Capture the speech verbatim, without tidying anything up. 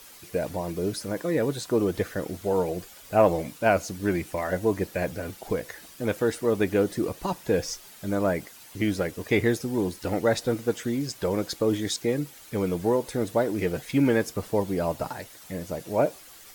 that bond boost. I'm like, oh yeah, we'll just go to a different world. That won't, that's really far. We'll get that done quick. In the first world, they go to Apoptis, and they're like, he was like, okay, here's the rules. Don't rest under the trees. Don't expose your skin. And when the world turns white, we have a few minutes before we all die. And it's like, what?